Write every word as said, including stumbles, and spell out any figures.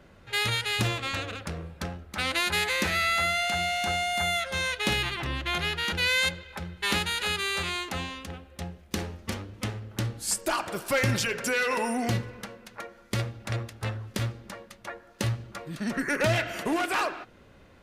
Stop the things you do. What's up?